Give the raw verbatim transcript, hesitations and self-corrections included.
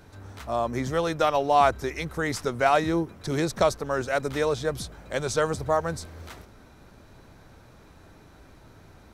Um, he's really done a lot to increase the value to his customers at the dealerships and the service departments.